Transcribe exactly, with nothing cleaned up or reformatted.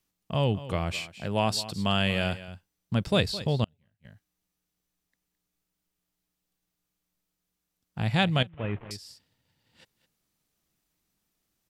Oh, gosh. I lost my, uh, my place. Hold on here. I had my place.